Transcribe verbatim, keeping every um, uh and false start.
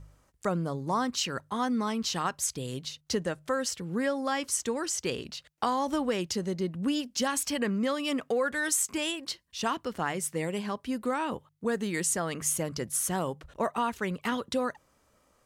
From the launch your online shop stage to the first real-life store stage, all the way to the did we just hit a million orders stage, Shopify's there to help you grow. Whether you're selling scented soap or offering outdoor